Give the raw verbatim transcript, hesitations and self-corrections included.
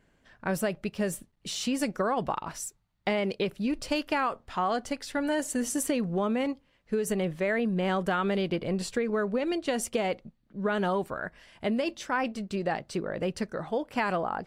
I was like, because she's a girl boss. And if you take out politics from this, this is a woman who is in a very male-dominated industry where women just get run over. And they tried to do that to her. They took her whole catalog.